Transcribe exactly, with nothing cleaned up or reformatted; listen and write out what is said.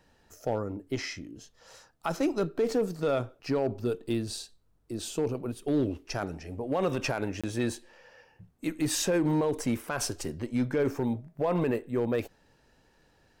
foreign issues. I think the bit of the job that is is sort of, well, it's all challenging, but one of the challenges is it is so multifaceted that you go from one minute you're making